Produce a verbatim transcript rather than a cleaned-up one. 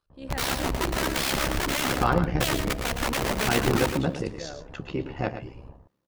He has I'm happy. I do mathematics to keep happy.